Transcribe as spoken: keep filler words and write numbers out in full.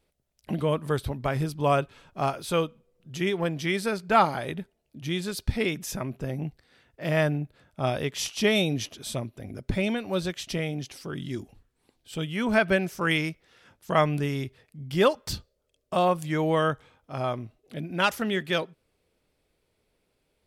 Go to verse twenty, by his blood. Uh, so G, when Jesus died, Jesus paid something and uh, exchanged something. The payment was exchanged for you. So you have been free from the guilt of your, um, and not from your guilt,